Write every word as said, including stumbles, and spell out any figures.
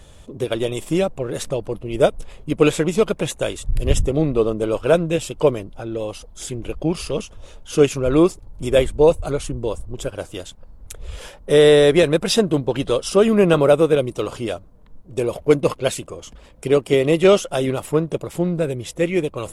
de Galianicía por esta oportunidad y por el servicio que prestáis en este mundo donde los grandes se comen a los sin recursos. Sois una luz y dais voz a los sin voz. Muchas gracias. Eh, bien, me presento un poquito. Soy un enamorado de la mitología, de los cuentos clásicos. Creo que en ellos hay una fuente profunda de misterio y de conocimiento.